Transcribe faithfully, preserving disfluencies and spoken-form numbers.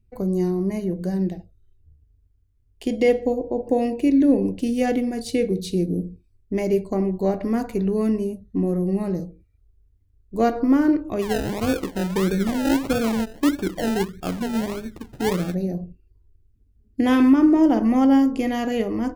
Onyango me Uganda. Kidepo opong ki lum ki yadi macego cego medi kom got ma kilwongo ni Morong'ole. Got man oyangore i kabedo ma leke romo futi alip abongwen ki pyera aryo. Nam ma mol amola gin aryo ma